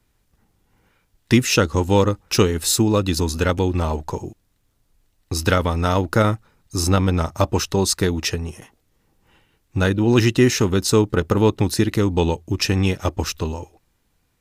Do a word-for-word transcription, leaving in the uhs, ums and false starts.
Ty však hovor, čo je v súlade so zdravou náukou. Zdravá náuka znamená apoštolské učenie. Najdôležitejšou vecou pre prvotnú cirkev bolo učenie apoštolov.